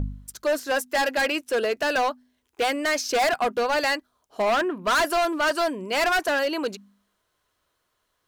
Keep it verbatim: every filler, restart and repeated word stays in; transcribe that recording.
West coast रस्त्यार गाडी चलयतालों तेन्ना शॅर ऑटोवाल्यान हॉर्न वाजोवन वाजोवन नॅर्वां चाळयलीं म्हजीं.